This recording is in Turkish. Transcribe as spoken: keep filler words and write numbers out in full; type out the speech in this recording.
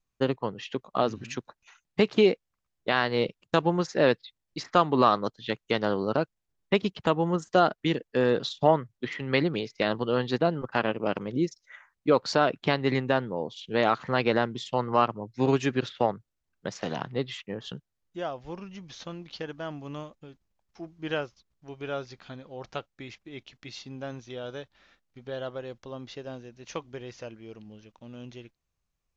konuştuk Hı az hı. buçuk. Peki yani kitabımız evet İstanbul'u anlatacak genel olarak. Peki kitabımızda bir e, son düşünmeli miyiz? Yani bunu önceden mi karar vermeliyiz? Yoksa kendiliğinden mi olsun? Veya aklına gelen bir son var mı? Vurucu bir son mesela. Ne düşünüyorsun? Ya vurucu bir son, bir kere ben bunu e, bu biraz bu birazcık hani ortak bir iş, bir ekip işinden ziyade bir beraber yapılan bir şeyden ziyade çok bireysel bir yorum olacak. Onu öncelik